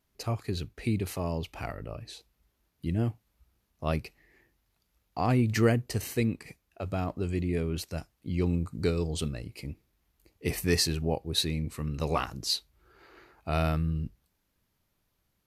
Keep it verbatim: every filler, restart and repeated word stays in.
Talk is a pedophile's paradise. You know? Like, I dread to think about the videos that young girls are making, if this is what we're seeing from the lads. Um,